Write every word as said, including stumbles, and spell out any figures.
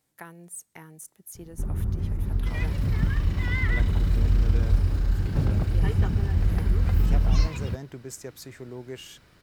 ganz ernst. Bezieh das auf dich und vertraue. Ich habe eingangs erwähnt, du bist ja psychologisch